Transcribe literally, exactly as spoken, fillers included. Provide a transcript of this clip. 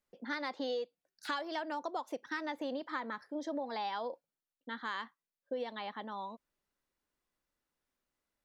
สิบห้านาทีคราวที่แล้วน้องก็บอกสิบห้านาทีนี่ผ่านมาครึ่งชั่วโมงแล้วนะคะคือยังไงคะน้อง